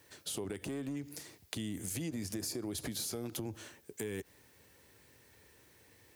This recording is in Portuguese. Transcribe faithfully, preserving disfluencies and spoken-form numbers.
Sobre aquele que vires descer o Espírito Santo, é,